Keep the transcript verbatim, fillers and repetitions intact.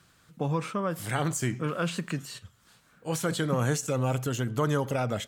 pohoršovať? V rámci... Ešte keď... osvedčeného hesla, Marto, že kto neokráda